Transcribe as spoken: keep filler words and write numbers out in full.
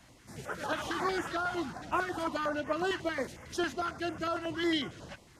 If she goes down, I go down, and believe me, she's not getting down on me.